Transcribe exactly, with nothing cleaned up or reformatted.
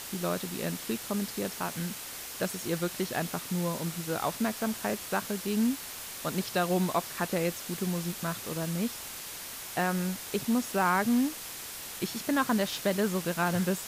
die Leute, die ihren Tweet kommentiert hatten, dass es ihr wirklich einfach nur um diese Aufmerksamkeitssache ging und nicht darum, ob Katja jetzt gute Musik macht oder nicht. Ähm, ich muss sagen, ich, ich bin auch an der Schwelle so gerade ein bisschen